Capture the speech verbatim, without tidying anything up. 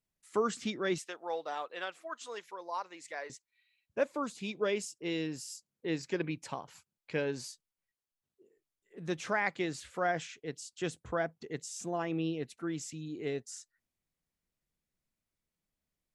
first heat race that rolled out. And unfortunately for a lot of these guys, that first heat race is, is going to be tough because the track is fresh. It's just prepped. It's slimy. It's greasy. It's